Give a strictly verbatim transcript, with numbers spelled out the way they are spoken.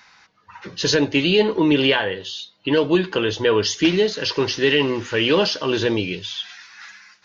Se sentirien humiliades, i no vull que les meues filles es consideren inferiors a les amigues.